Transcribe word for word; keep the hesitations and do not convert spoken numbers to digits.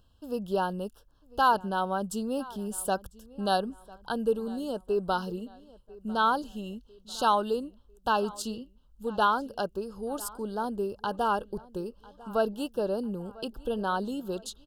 ਵਿਗਿਆਨਕ ਧਾਰਨਾਵਾਂ ਜਿਵੇਂ ਕਿ ਸਖ਼ਤ, ਨਰਮ, ਅੰਦਰੂਨੀ ਅਤੇ ਬਾਹਰੀ, ਨਾਲ ਹੀ ਸ਼ਾਓਲਿਨ, ਤਾਈ ਚੀ, ਵੁਡਾਂਗ ਅਤੇ ਹੋਰ ਸਕੂਲਾਂ ਦੇ ਅਧਾਰ ਉੱਤੇ ਵਰਗੀਕਰਨ ਨੂੰ ਇੱਕ ਪ੍ਰਣਾਲੀ ਵਿੱਚ